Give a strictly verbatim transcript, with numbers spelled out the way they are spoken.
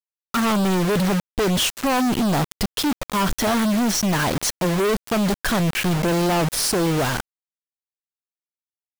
army would have been strong enough to keep Arthur and his knights away from the country they loved so well.